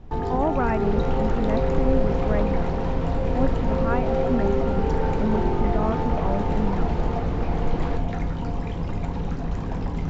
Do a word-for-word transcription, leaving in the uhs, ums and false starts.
All ridings in connection with Greyhound point to the high estimation in which the dog has always been held.